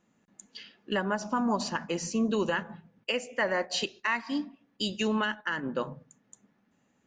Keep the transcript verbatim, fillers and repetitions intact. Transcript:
La más famosa es sin duda es Tadashi Agi y Yuma Ando.